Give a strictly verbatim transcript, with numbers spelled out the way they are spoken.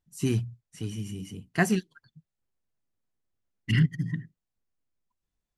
Sí, sí, sí, sí, sí. Casi.